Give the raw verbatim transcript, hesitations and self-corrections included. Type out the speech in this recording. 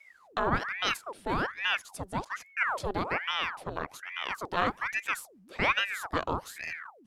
Aber im ersten Fall ist es tatsächlich unter der normalen Verlagsnummer, also da könnte das teilweise sogar auch sein.